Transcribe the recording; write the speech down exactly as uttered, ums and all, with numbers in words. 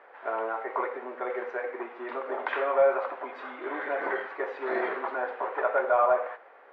nějaké kolektivní inteligence, kdy ti jednotliví členové zastupující různé politické síly, různé sporty a tak dále